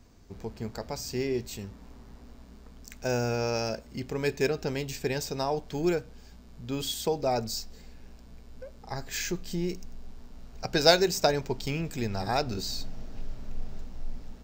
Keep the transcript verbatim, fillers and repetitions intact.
um pouquinho o capacete. Uh, e prometeram também diferença na altura dos soldados. Acho que, apesar de eles estarem um pouquinho inclinados,